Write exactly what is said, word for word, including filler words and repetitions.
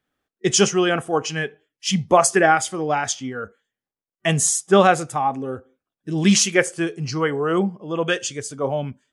It's just really unfortunate. She busted ass for the last year and still has a toddler. At least she gets to enjoy Rue a little bit. She gets to go home